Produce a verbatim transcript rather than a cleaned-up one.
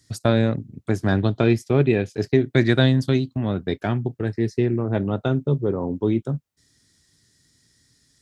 estado- pues me han contado historias. Es que pues yo también soy como de campo, por así decirlo, o sea, no tanto, pero un poquito.